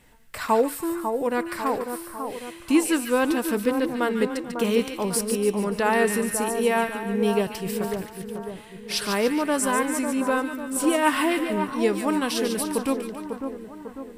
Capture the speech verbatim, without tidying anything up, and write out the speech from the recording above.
Kaufen oder Kauf. Diese Wörter verbindet man mit Geld ausgeben und daher sind sie eher negativ verknüpft. Schreiben oder sagen Sie lieber, Sie erhalten Ihr wunderschönes Produkt.